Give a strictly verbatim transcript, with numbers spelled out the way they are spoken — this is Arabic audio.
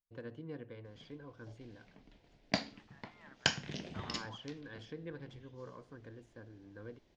تلاتين يا أربعين، عشرين أو خمسين لأ. اه عشرين، عشرين دي ما كانش فيه كورة أصلا، كان لسه النوادي